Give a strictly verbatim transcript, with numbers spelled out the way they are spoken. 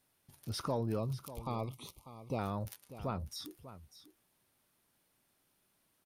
Ysgolion, parc, dal, plant.